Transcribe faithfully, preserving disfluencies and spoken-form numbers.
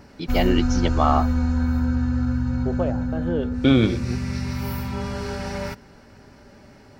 一篇日记吗？不会啊，但是嗯，